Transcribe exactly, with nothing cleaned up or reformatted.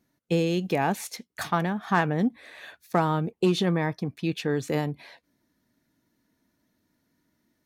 a guest, Kana Hammond, from Asian American Futures. And